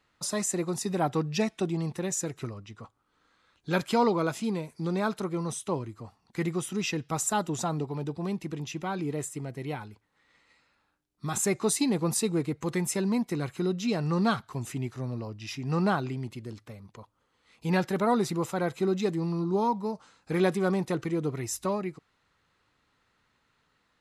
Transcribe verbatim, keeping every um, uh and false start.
possa essere considerato oggetto di un interesse archeologico. L'archeologo alla fine non è altro che uno storico che ricostruisce il passato usando come documenti principali i resti materiali. Ma se è così, ne consegue che potenzialmente l'archeologia non ha confini cronologici, non ha limiti del tempo. In altre parole, si può fare archeologia di un luogo relativamente al periodo preistorico,